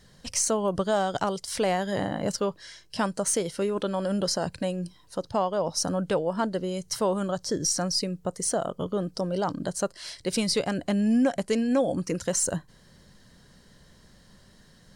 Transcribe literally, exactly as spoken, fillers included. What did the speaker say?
växer och berör allt fler. Jag tror Kantar Sifo gjorde någon undersökning för ett par år sedan och då hade vi tvåhundratusen sympatisörer runt om i landet. Så att det finns ju en, en, ett enormt intresse.